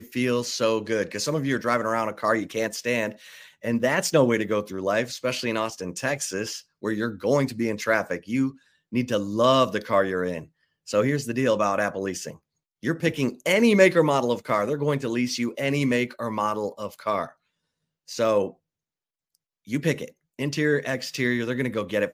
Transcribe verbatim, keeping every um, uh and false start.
feels so good because some of you are driving around a car you can't stand. And that's no way to go through life, especially in Austin, Texas, where you're going to be in traffic. You need to love the car you're in. So here's the deal about Apple Leasing. You're picking any make or model of car. They're going to lease you any make or model of car. So you pick it. Interior, exterior, they're going to go get it